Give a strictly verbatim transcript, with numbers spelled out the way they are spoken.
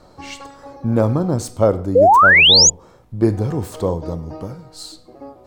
نه من از پرده تقوا به در افتادم و بس.